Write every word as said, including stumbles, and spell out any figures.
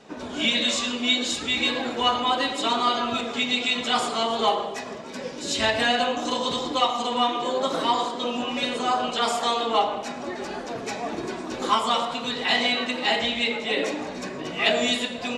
Ел үшін мен ішпеген уарма деп жанарым өткен екен жасқа бұлап. Шәкәрім құрғыдықта құрбан болды, халықтың мұңмен зарын жастанып ап. Қазақ түгіл әлемдік әдебиетте Әуезовтің